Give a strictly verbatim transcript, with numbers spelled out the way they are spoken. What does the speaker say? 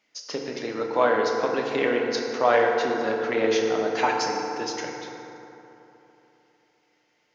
This typically requires public hearings prior to the creation of a taxing district.